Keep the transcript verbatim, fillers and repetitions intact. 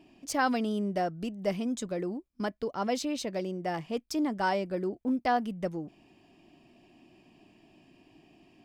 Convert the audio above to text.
ಮೇಲ್ಛಾವಣಿಯಿಂದ ಬಿದ್ದ ಹೆಂಚುಗಳು ಮತ್ತು ಅವಶೇಷಗಳಿಂದ ಹೆಚ್ಚಿನ ಗಾಯಗಳು ಉಂಟಾಗಿದ್ದವು.